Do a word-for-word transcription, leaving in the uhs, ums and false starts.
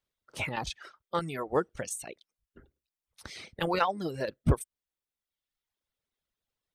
cache on your WordPress site. Now we all know that